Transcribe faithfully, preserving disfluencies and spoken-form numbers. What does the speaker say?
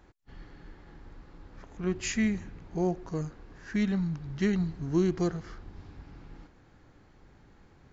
включи окко фильм день выборов